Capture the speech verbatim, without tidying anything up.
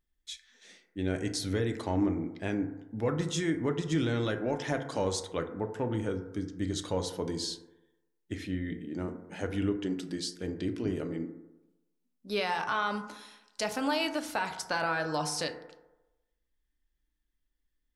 You know, it's very common. And what did you what did you learn? Like, what had caused? Like, what probably had the biggest cause for this? If you you know, have you looked into this thing deeply? I mean, yeah, um, definitely the fact that I lost it